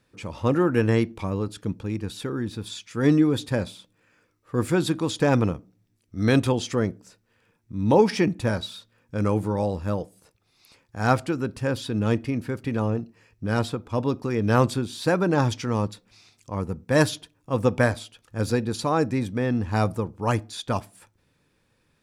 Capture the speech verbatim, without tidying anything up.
one hundred eight pilots complete a series of strenuous tests for physical stamina, mental strength, motion tests, and overall health. After the tests in nineteen fifty-nine, NASA publicly announces seven astronauts are the best of the best, as they decide these men have the right stuff.